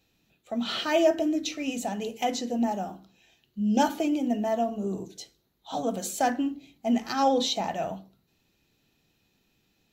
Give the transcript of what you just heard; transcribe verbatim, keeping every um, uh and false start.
From high up in the trees on the edge of the meadow, nothing in the meadow moved. All of a sudden, an owl shadow